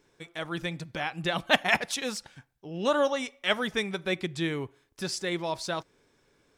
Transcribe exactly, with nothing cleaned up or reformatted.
everything to batten down the hatches. Literally everything that they could do to stave off South